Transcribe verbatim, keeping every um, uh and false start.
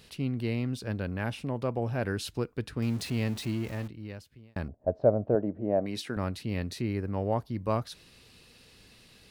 fifteen games and a national doubleheader split between T N T and E S P N. At seven thirty p.m. Eastern on T N T, the Milwaukee Bucks